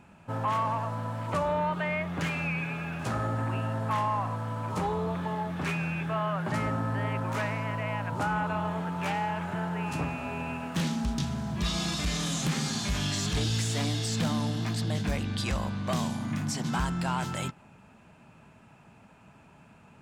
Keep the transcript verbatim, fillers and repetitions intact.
Break your bones, and my God, they